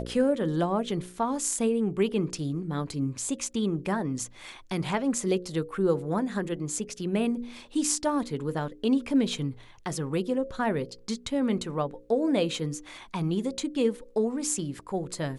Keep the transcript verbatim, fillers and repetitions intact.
secured a large and fast-sailing brigantine mounting sixteen guns, and having selected a crew of one hundred sixty men, he started without any commission as a regular pirate determined to rob all nations and neither to give or receive quarter.